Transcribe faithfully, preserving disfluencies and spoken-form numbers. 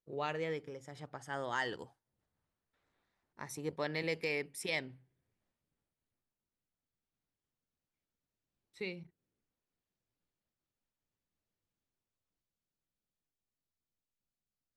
guardia de que les haya pasado algo. Así que ponele que cien. Sí.